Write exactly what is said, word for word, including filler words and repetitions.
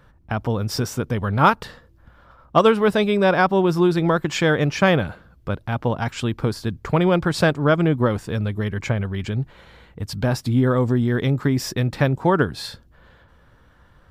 Apple insists that they were not. Others were thinking that Apple was losing market share in China, but Apple actually posted twenty-one percent revenue growth in the Greater China region, its best year-over-year increase in ten quarters.